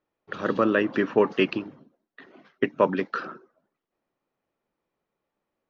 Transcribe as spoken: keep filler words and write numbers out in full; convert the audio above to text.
Herbalife before taking it public.